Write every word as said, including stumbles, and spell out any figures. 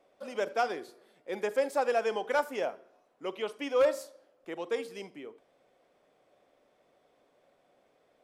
libertades, en defensa de la democracia, lo que os pido es que votéis limpio.